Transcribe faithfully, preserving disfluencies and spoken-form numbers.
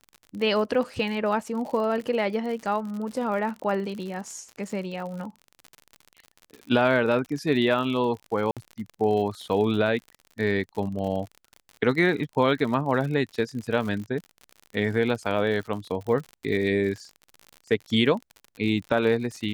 de otro género, así un juego al que le hayas dedicado muchas horas, ¿cuál dirías que sería uno? La verdad que serían los juegos tipo Soul-like, eh, como creo que el juego al que más horas le eché, sinceramente, es de la saga de From Software, que es Sekiro, y tal vez le sigue